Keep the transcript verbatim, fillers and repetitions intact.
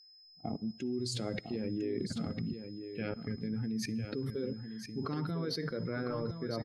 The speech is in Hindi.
टूर स्टार्ट किया ये स्टार्ट किया ये क्या आप कहते हैं हनी सिंह, तो फिर वो कहाँ कहाँ वैसे कर रहा है और फिर आप